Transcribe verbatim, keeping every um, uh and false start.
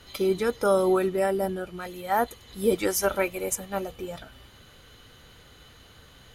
aquello todo vuelve a la normalidad y ellos regresan a la Tierra.